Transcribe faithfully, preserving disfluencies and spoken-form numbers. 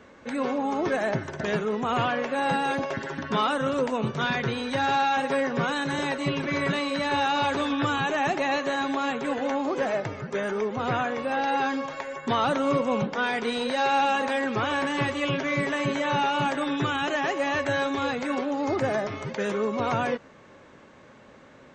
பெருமாள்கள் மருவும் அடியார்கள் மனதில் விளையாடும் மரகத மயூர பெருமாள்கள் மருவும் அடியார்கள் மனதில் விளையாடும் மரகத மயூர பெருமாள்